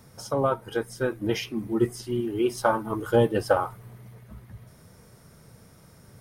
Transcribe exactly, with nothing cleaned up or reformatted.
Napsala k řece dnešní ulicí Rue Saint-André-des-Arts.